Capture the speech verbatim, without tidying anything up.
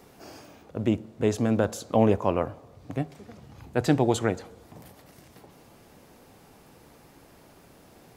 a big basement, but only a color. Okay? That tempo was great.